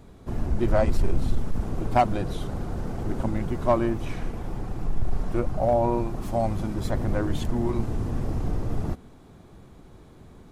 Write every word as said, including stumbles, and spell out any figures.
devices, the tablets, to the community college, to all forms in the secondary school.